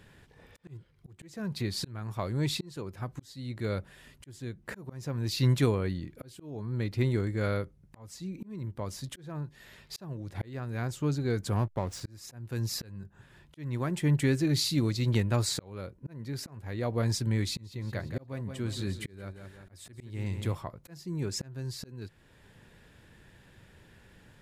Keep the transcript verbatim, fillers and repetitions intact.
我觉得这样解释蛮好，因为新手他不是一个就是客观上面的新旧而已，而是我们每天有一个保持，因为你保持就像上舞台一样，人家说这个总要保持三分身，就你完全觉得这个戏我已经演到熟了，那你这个上台要不然是没有新鲜感，要不然你就是觉得随便演演就好，但是你有三分身的